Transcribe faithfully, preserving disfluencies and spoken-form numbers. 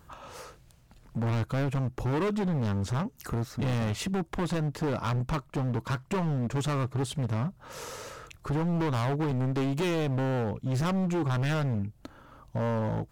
뭐랄까요? 좀 벌어지는 양상? 그렇습니다. 예, 십오 퍼센트 안팎 정도, 각종 조사가 그렇습니다. 그 정도 나오고 있는데, 이게 뭐, 이, 삼 주 가면, 어,